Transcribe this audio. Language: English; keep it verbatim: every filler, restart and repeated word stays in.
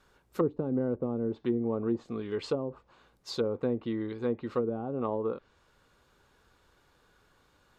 first-time marathoners, being one recently yourself. So thank you, thank you for that and all the